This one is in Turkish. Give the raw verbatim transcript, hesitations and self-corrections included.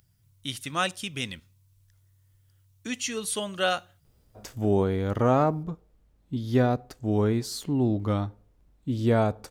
İhtimal ki benim. Üç yıl sonra Твой раб, я твой слуга. Я